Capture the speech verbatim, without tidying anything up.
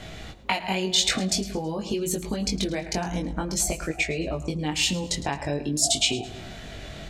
At age twenty-four, he was appointed Director and Undersecretary of the National Tobacco Institute.